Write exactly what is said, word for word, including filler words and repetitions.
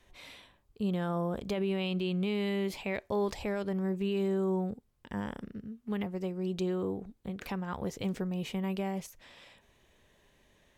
you know, W A N D News, Her- Old Herald and Review, um, whenever they redo and come out with information, I guess.